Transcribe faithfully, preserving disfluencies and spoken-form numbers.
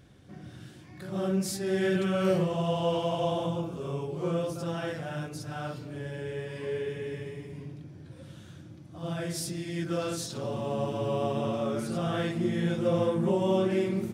Consider all the worlds thy hands have made. I see the stars, I hear the rolling